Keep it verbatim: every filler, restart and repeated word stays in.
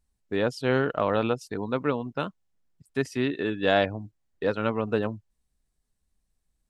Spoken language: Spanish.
Te voy a hacer ahora la segunda pregunta. Este sí, eh, ya es un, voy a hacer una pregunta ya un